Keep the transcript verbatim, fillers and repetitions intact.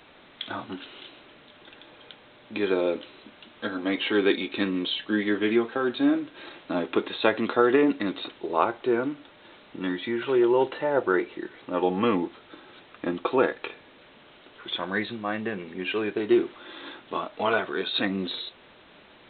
um, get a or make sure that you can screw your video cards in. Now I put the second card in and it's locked in, and there's usually a little tab right here that'll move and click. For some reason mine didn't. Usually they do, but whatever. This thing's